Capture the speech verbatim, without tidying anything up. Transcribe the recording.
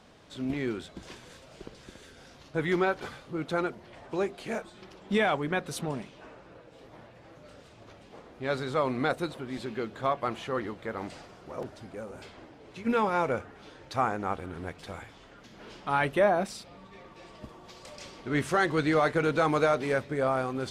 some news. Have you met Lieutenant Blake yet? Yeah, we met this morning. He has his own methods, but he's a good cop. I'm sure you'll get on well together. Do you know how to tie a knot in a necktie? I guess. To be frank with you, I could have done without the F B I on this